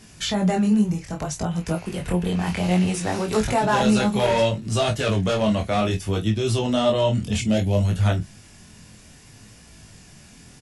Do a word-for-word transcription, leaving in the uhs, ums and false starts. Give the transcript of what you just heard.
de még mindig tapasztalhatóak ugye problémák erre nézve, hogy ott hát kell várni. Ezek ahol... az átjárók be vannak állítva egy időzónára, és megvan, hogy hány